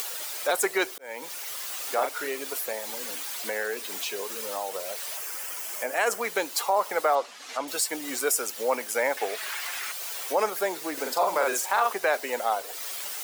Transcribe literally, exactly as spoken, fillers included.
That's a good thing. God created the family and marriage and children and all that. And as we've been talking about, I'm just going to use this as one example. One of the things we've been talking about is how could that be an idol?